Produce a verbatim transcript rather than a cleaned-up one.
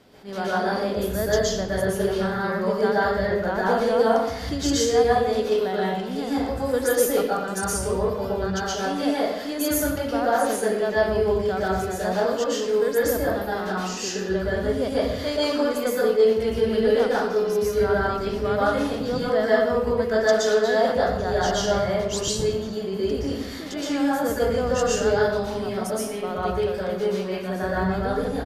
वाला है एक सच दरअसल यहाँ रोहित आकर बता देगा कि श्रेया ने एक प्लान की है, वो फिर से अपना स्टोर खोलना चाहती है। ये सुनने के बाद सरिता भी होगी काफी ज्यादा खुश, फिर से अपना काम शुरू कर रही है। लेकिन ये सब देखने के मिलेगा तो दूसरी बार आप देखने वाले हैं कि वैभव को पता चल जाएगा कि आशा है उसने की दी थी। श्रेया सरिता और श्रेया दोनों आपस में बातें करते हुए नजर आने वाले हैं।